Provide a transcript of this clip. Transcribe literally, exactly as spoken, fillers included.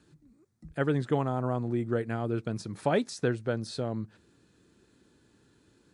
everything's going on around the league right now. There's been some fights. There's been some